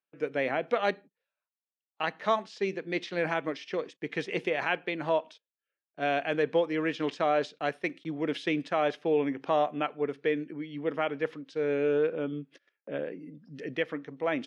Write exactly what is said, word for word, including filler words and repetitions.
that they had. But I I can't see that Michelin had much choice, because if it had been hot uh, and they bought the original tyres, I think you would have seen tyres falling apart, and that would have been, you would have had a different uh, um, uh, a different complaint.